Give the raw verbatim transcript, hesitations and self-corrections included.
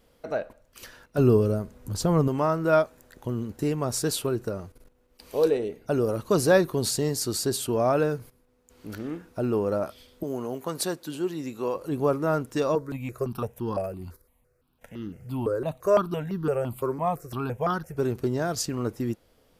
Allora, facciamo una domanda con tema sessualità. Olè. Allora, cos'è il consenso sessuale? Mm-hmm. Allora, uno, un concetto giuridico riguardante obblighi contrattuali. Mm. Due, l'accordo libero e informato tra le parti per impegnarsi in un'attività